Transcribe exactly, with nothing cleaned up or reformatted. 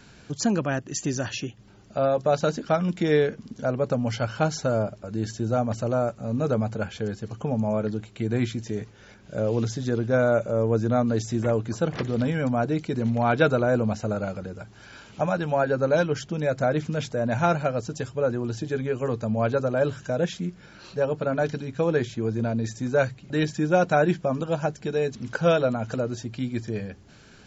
څنګه باید استیضاح شي؟ په اساسي قانون کې البته مشخصه د استیضاح مسله نه ده مطرح شوې چې په کومو مواردو کې کېدای شي چې ولسي جرګه وزیران نه استیضاح وکړي. صرف په دوه نوي ماده کې د معاجه دلایلو مسله راغلې ده، اما د معاجه دلایلو شتون یا تعریف نشته. یعنی هر هغه څه چې خپله د ولسي جرګې غړو ته معاجه دلایل ښکاره شي د هغه په رڼا کې دوی کولی شي وزیران استیضاح کړي. د استیضاح تعریف په همدغه حد کې دی، کله ناکله داسې کېږي چې